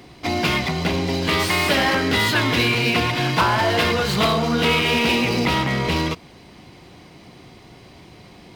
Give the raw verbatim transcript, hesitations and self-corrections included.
I was lonely.